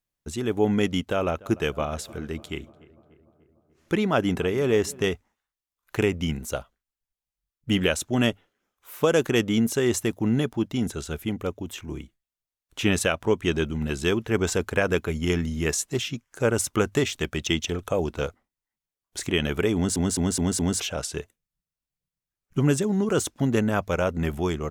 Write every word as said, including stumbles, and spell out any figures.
zile vom medita la câteva astfel de chei. Prima dintre ele este credința. Biblia spune, fără credință este cu neputință să fim plăcuți Lui. Cine se apropie de Dumnezeu trebuie să creadă că El este și că răsplătește pe cei ce-L caută. Scrie în Evrei unu șase. Dumnezeu nu răspunde neapărat nevoilor